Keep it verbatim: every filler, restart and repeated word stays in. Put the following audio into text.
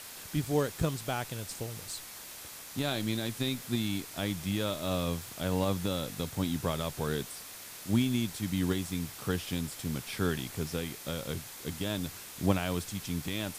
before it comes back in its fullness. Yeah, I mean, I think the idea of, I love the, the point you brought up where it's, we need to be raising Christians to maturity, because I, uh, again, when I was teaching dance,